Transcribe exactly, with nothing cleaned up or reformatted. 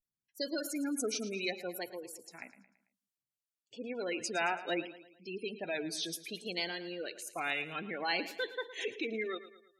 So posting on social media feels like a waste of time. Can you relate to that? Like, do you think that I was just peeking in on you, like spying on your life? Can you